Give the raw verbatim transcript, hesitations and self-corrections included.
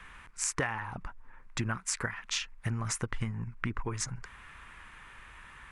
Stab, do not scratch, unless the pin be poisoned.